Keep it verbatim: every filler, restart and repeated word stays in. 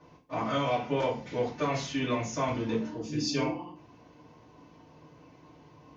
en un rapport portant sur l'ensemble des professions